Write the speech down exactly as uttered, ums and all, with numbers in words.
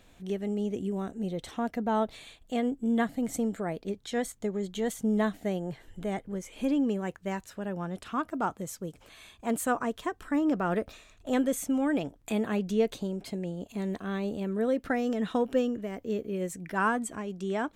given me that you want me to talk about, and nothing seemed right. It just, there was just nothing that was hitting me like that's what I want to talk about this week. And so I kept praying about it, and this morning an idea came to me, and I am really praying and hoping that it is God's idea